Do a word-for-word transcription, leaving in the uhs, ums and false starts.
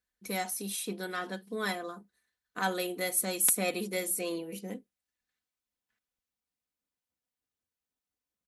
ter assistido nada com ela, além dessas séries, desenhos, né?